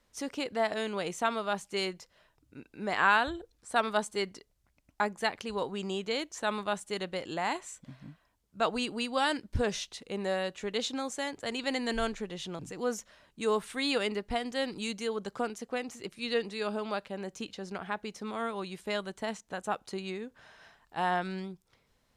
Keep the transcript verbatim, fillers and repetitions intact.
took it their own way. Some of us did me'al, some of us did exactly what we needed, some of us did a bit less. Mm-hmm. But we, we weren't pushed in the traditional sense, and even in the non-traditional. It was, you're free, you're independent, you deal with the consequences. If you don't do your homework and the teacher's not happy tomorrow, or you fail the test, that's up to you. Um,